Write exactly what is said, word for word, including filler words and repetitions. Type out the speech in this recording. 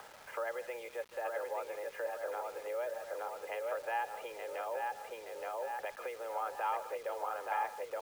For everything you just said, there wasn't interest enough to do it, and for that team to know, that team to know that Cleveland wants out, they don't want him back, they don't